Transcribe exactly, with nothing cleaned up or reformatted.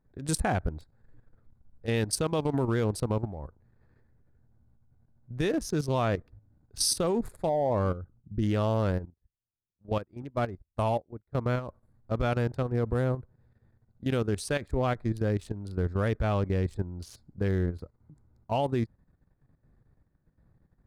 It just happens. And some of them are real and some of them aren't. This is like so far beyond what anybody thought would come out about Antonio Brown. You know, there's sexual accusations, there's rape allegations, there's all these.